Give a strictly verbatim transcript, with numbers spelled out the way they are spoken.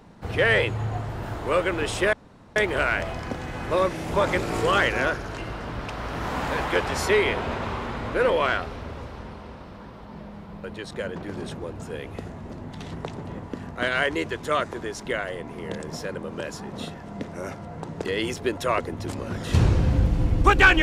Kane, welcome to Shanghai. Long fucking flight, huh? Good to see you. Been a while. I just gotta do this one thing. I, I need to talk to this guy in here and send him a message. Huh? Yeah, he's been talking too much. Put down your